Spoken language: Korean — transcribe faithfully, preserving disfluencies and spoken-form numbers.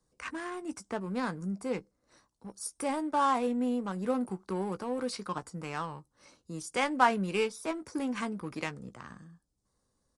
가만히 듣다 보면 문득 어, Stand by me 막 이런 곡도 떠오르실 것 같은데요. 이 Stand by me를 샘플링한 곡이랍니다.